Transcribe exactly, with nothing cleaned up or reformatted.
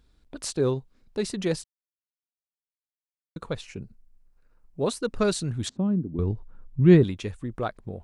But still, they suggest the question: was the person who signed the will really Geoffrey Blackmore?